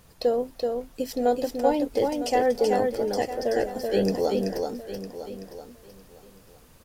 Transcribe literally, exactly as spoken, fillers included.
though, though, if not if appointed, not appointed Cardinal, Cardinal Protector, Protector of England. England. England.